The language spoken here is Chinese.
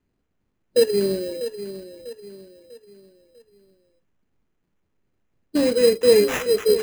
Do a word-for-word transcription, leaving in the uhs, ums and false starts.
对对对对，是是。